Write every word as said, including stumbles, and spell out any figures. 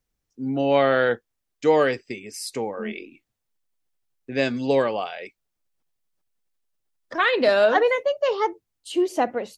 more Dorothy's story than Lorelai. Kind of. I mean, I think they had two separate